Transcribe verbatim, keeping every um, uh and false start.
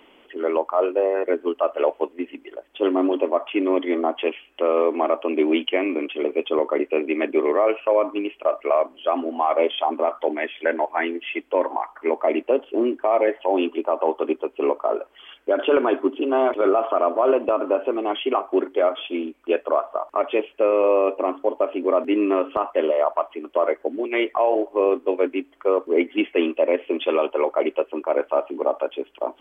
locale, rezultatele au fost vizibile. Cel mai multe vaccinuri în acest maraton de weekend, în cele zece localități din mediul rural, s-au administrat la Jammu Mare, Șandra, Tomeș, Lenohain și Tormac, localități în care s-au implicat autoritățile locale. Iar cele mai puține la Saravale, dar de asemenea și la Curtea și Pietroasa. Acest uh, transport asigurat din satele aparținătoare comunei au uh, dovedit că există interes în celelalte localități în care s-a asigurat acest transport.